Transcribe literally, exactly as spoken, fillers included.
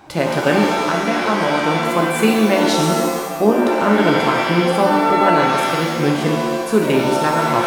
Täterin an der Ermordung von zehn Menschen und anderen Taten vom Oberlandesgericht München zu lebenslanger Haft